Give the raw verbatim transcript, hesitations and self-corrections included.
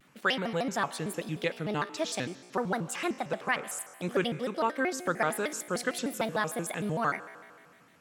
Frame and lens options that you get from an optician for one-tenth of the price, including blue blockers, progressives, prescription sunglasses, and more.